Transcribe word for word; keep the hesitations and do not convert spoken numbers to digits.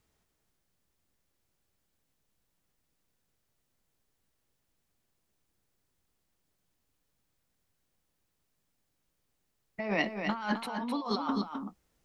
Evet. Ha, tombul olan.